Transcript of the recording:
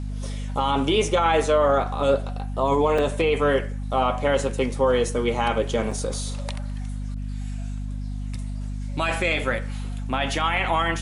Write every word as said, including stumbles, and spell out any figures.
Um, these guys are, uh, are one of the favorite uh, pairs of Tinctorius that we have at Genesis. My favorite, my giant orange